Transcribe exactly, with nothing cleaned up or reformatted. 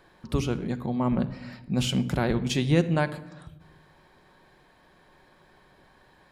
kulturze, jaką mamy w naszym kraju, gdzie jednak